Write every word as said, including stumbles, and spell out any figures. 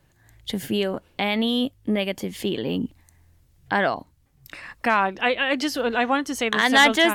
to feel any negative feeling at all. God, I, I just I wanted to say this and several I just